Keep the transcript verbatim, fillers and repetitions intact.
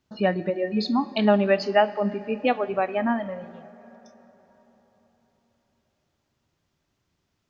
Social y Periodismo en la Universidad Pontificia Bolivariana de Medellín.